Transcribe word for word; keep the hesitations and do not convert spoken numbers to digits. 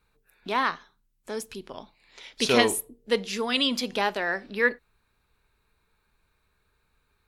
Yeah, those people. Because so, the joining together, you're